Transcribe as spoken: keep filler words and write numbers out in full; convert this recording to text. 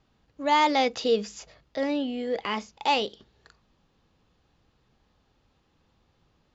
relatives, N U S A